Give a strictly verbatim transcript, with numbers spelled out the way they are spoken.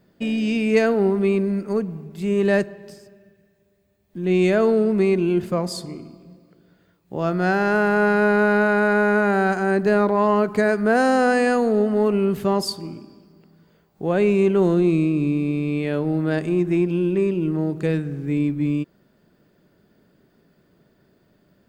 يوم أجلت ليوم الفصل وما أدراك ما يوم الفصل ويل يومئذ للمكذبين